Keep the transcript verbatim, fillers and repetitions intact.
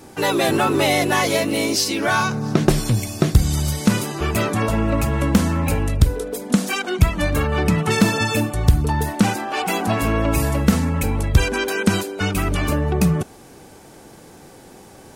me no me na ye ni shira.